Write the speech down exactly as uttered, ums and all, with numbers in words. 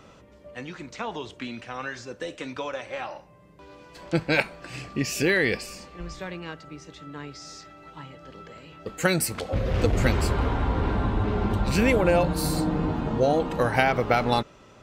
And you can tell those bean counters that they can go to hell. He's serious. It was starting out to be such a nice, quiet little day. The principal. The principal. Does anyone else want or have a Babylon